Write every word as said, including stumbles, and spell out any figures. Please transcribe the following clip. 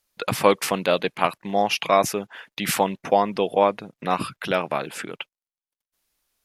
erfolgt von der Departementsstraße, die von Pont-de-Roide nach Clerval führt.